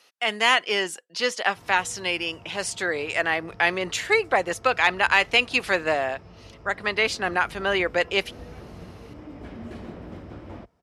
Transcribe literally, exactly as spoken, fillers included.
And that is just a fascinating history, and I'm I'm intrigued by this book. I'm not. I thank you for the recommendation. I'm not familiar, but if